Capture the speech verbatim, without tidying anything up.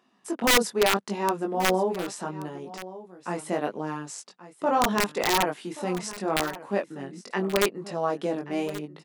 "Suppose we ought to have them all over some night," I said at last. "But I'll have to add a few things to our equipment and wait until I get a maid."